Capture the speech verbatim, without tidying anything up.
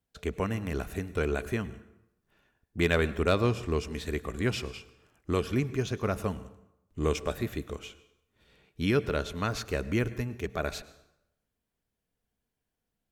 que ponen el acento en la acción. Bienaventurados los misericordiosos, los limpios de corazón, los pacíficos, y otras más que advierten que para